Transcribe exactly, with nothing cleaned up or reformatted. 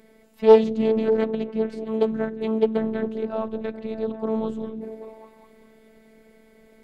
Phage D N A replicates independently of the bacterial chromosome.